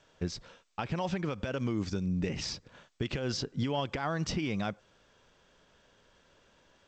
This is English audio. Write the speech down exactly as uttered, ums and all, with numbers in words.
is I cannot think of a better move than this, because you are guaranteeing I